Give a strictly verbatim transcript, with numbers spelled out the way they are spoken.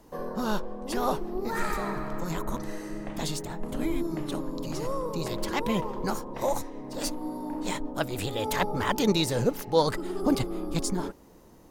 Oh, so, woher kommt? Das ist da drüben, so, diese, diese Treppe noch hoch. Das, ja, und wie viele Treppen hat denn diese Hüpfburg? Und jetzt noch